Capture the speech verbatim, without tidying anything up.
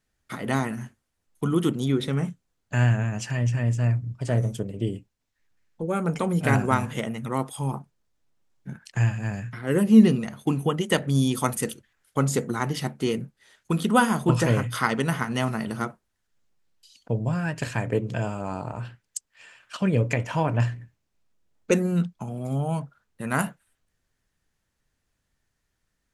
ขายได้นะคุณรู้จุดนี้อยู่ใช่ไหมอ่าอ่าใช่ใช่ใช่ผมเข้าใจตรงจุดนี้ดีเพราะว่ามันต้องมีอ่าการวาอ่างแผนอย่างรอบคอบอ่ะอ่าอ่าอ่าเรื่องที่หนึ่งเนี่ยคุณควรที่จะมีคอนเซ็ปต์คอนเซ็ปต์ร้านที่ชัดเจนคุณคิดว่าคุณจะโอเคขายเป็นอาหารแนวไหนเหรอครับผมว่าจะขายเป็นเอ่อข้าวเหนียวไก่ทอดนะเป็นอ๋อเดี๋ยวนะ